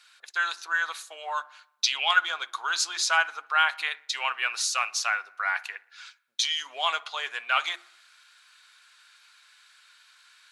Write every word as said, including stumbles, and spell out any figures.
If they're the three or the four, do you want to be on the Grizzlies side of the bracket? Do you want to be on the Suns side of the bracket? Do you want to play the Nuggets?